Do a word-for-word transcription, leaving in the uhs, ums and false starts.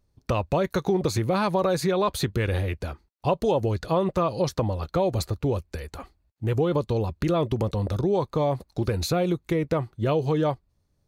Auttaa paikkakuntasi vähävaraisia lapsiperheitä. Apua voit antaa ostamalla kaupasta tuotteita. Ne voivat olla pilaantumatonta ruokaa, kuten säilykkeitä, jauhoja,